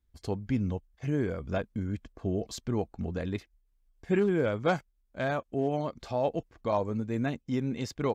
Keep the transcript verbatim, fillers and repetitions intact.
så begynne å prøve deg ut på språkmodeller. Prøve eh, å ta oppgavene dine inn i språk